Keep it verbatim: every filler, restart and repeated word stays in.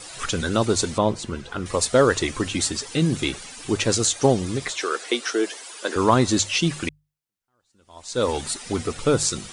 Often another's advancement and prosperity produces envy, which has a strong mixture of hatred and arises chiefly from the comparison of ourselves with the person.